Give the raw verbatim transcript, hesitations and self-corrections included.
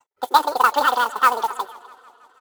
Its density is about three hydrograms per thousand different states.